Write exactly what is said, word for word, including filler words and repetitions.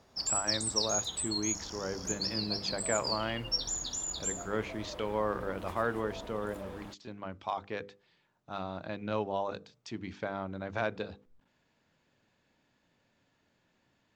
times the last two weeks where I've been in the checkout line at a grocery store or at a hardware store, and I've reached in my pocket uh, and no wallet to be found. And I've had to